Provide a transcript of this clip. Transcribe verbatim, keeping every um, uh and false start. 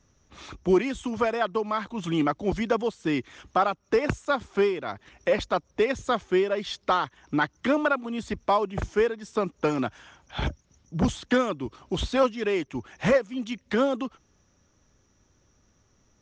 Por isso, o vereador Marcos Lima convida você para terça-feira. Esta terça-feira está na Câmara Municipal de Feira de Santana, buscando o seu direito, reivindicando